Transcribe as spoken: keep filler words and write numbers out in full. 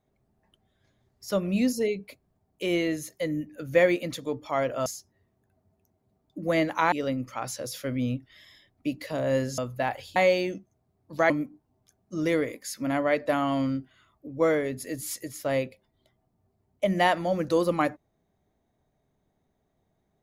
So music is an, a very integral part of when I healing process for me because of that. I write lyrics. When I write down words, it's it's like in that moment, those are my